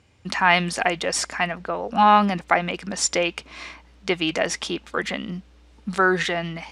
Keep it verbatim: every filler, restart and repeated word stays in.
Sometimes I just kind of go along, and if I make a mistake, Divi does keep version version